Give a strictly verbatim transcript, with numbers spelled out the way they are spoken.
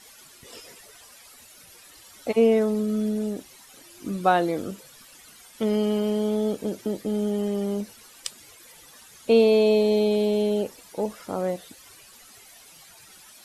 Em, vale. Mm, mm, mm, mm. Eh, uf, a ver.